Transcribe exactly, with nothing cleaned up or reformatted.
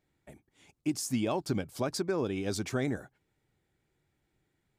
It's the ultimate flexibility as a trainer.